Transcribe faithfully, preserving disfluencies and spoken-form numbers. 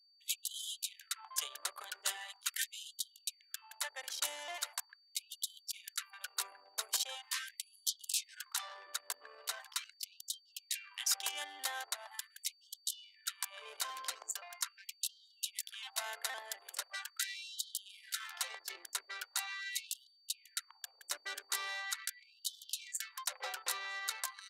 taimakon da kika bi ta ƙarshe ƙarshe gaskiyar labarin kin zama ke ba gane ta farko ke ce ta farko ta farko ke zama ta farko